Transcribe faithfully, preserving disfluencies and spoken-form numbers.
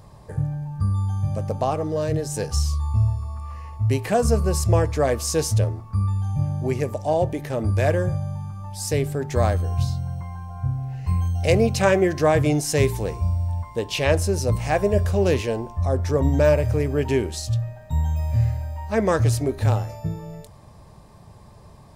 But the bottom line is this. Because of the Smart Drive system, we have all become better, safer drivers. Anytime you're driving safely, the chances of having a collision are dramatically reduced. I'm Marcus Mukai.